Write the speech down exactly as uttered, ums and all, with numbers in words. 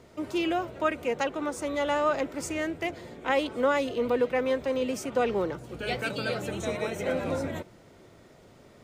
Tranquilos porque, tal como ha señalado el presidente, hay, no hay involucramiento en ilícito alguno. ¿Usted descarta la persecución política?